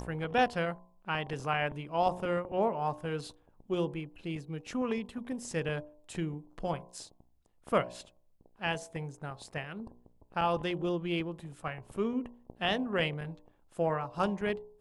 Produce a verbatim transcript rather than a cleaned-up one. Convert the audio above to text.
offering a better, I desire the author or authors will be pleased maturely to consider two points. First, as things now stand, how they will be able to find food and raiment for a hundred